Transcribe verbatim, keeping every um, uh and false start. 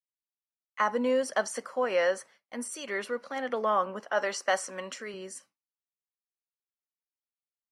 Avenues of sequoias and cedars were planted along with other specimen trees.